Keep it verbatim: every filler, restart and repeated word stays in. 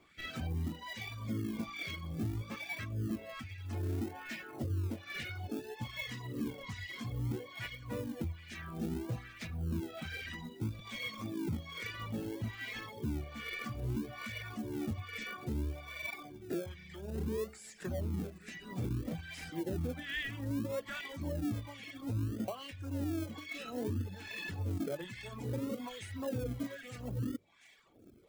Extraño, si de tu vida ya no vuelvo a creer, para encontrarnos no volverá.